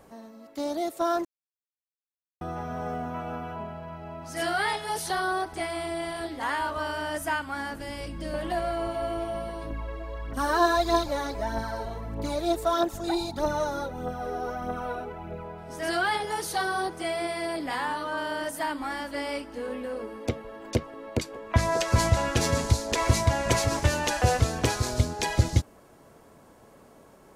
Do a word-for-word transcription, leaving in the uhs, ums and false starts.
téléphone. Zoé nous chantait la rose à moi avec de l'eau. Aïe aïe aïe aïe, téléphone freedom. Zoé nous chantait la rose à moi avec de l'eau.